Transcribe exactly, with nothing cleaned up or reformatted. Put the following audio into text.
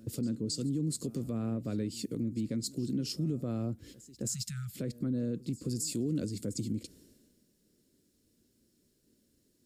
von einer größeren Jungsgruppe war, weil ich irgendwie ganz gut in der Schule war, dass ich da vielleicht meine, die Position, also ich weiß nicht, wie